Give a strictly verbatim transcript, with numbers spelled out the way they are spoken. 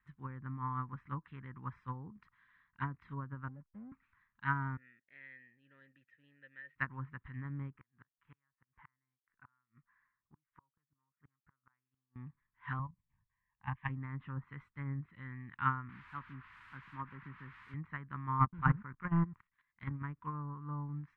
where the mall was located was sold uh, to a developer. Um, and, you know, in between the mess that was the pandemic and the chaos and panic, um, we focused mostly on providing help, uh, financial assistance, and um, helping uh, small businesses inside the mall apply mm-hmm. for grants and micro loans